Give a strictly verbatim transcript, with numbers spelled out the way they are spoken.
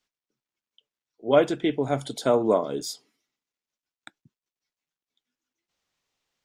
Why do people have to tell lies?